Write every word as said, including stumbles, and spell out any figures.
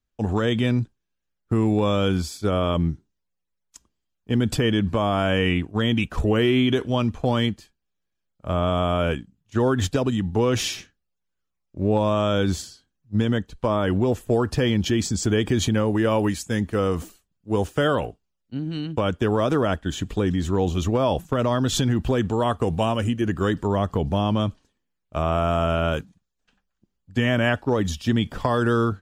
Reagan, who was um, imitated by Randy Quaid at one point. Uh, George W. Bush was mimicked by Will Forte and Jason Sudeikis. You know, we always think of Will Ferrell, mm-hmm. but there were other actors who played these roles as well. Fred Armisen, who played Barack Obama, he did a great Barack Obama. Uh, Dan Aykroyd's Jimmy Carter.